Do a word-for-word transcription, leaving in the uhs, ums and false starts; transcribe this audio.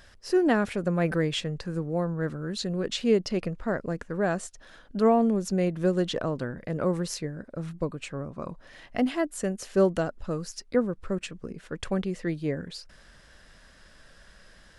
Soon after the migration to the warm rivers, in which he had taken part like the rest, Dron was made village elder and overseer of Bogucharovo, and had since filled that post irreproachably for twenty-three years.